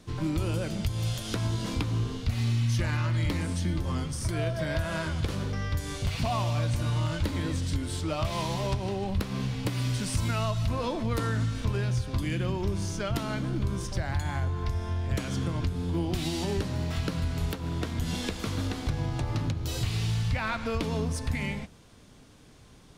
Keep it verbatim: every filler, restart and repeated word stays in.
good. Drowning into uncertain. Poison is too slow to snuff a worthless widow's son whose time has come to go. Got those king